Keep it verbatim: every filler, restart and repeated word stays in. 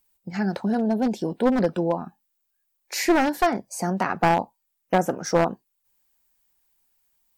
你看看同学们的问题有多么的多啊！吃完饭想打包要怎么说？